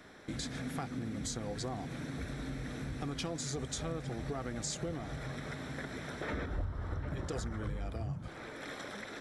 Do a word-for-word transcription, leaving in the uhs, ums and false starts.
fattening themselves up, and the chances of a turtle grabbing a swimmer, it doesn't really add up.